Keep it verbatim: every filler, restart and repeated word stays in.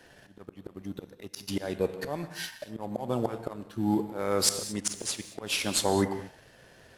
w w w dot a t d i dot com, and you're more than welcome to uh, submit specific questions or requests.